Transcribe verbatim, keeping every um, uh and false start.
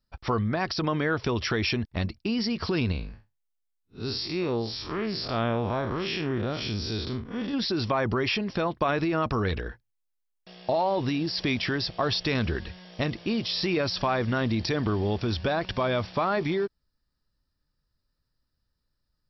for maximum air filtration and easy cleaning. The Seals Freestyle Vibration Reduction System reduces vibration felt by the operator. All these features are standard, and each C S five ninety Timberwolf is backed by a five-year